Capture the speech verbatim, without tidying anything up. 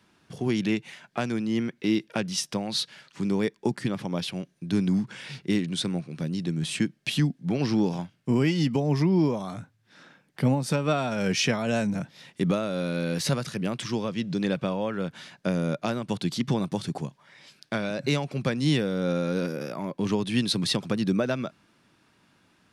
Pro, il est anonyme et à distance. Vous n'aurez aucune information de nous. Et nous sommes en compagnie de Monsieur Piou. Bonjour. Oui, bonjour. Comment ça va, cher Alan ? Eh ben, euh, ça va très bien. Toujours ravi de donner la parole euh, à n'importe qui pour n'importe quoi. Euh, et en compagnie, euh, aujourd'hui, nous sommes aussi en compagnie de Madame